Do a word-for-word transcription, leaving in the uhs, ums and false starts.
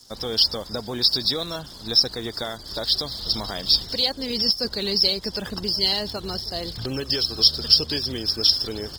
На то, что да более студено для соковика, так что змагаемся. Приятно видеть столько людей, которых объединяет одна цель. Надежда, что что-то изменится в нашей стране.